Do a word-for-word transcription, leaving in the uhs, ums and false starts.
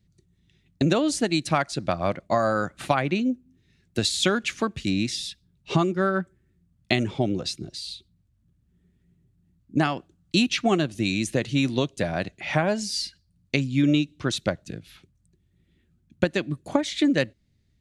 And those that he talks about are fighting, the search for peace, hunger, and homelessness. Now, each one of these that he looked at has a unique perspective. But the question that